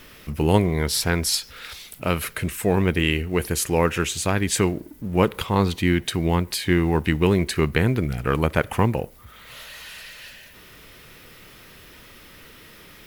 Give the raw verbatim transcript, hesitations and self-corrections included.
belonging, a sense of conformity with this larger society. So what caused you to want to, or be willing to abandon that or let that crumble?